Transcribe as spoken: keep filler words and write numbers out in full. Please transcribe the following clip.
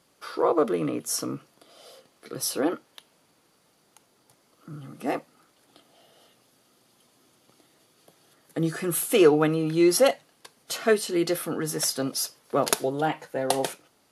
probably need some glycerin. There we go. And you can feel when you use it, totally different resistance, well, or lack thereof.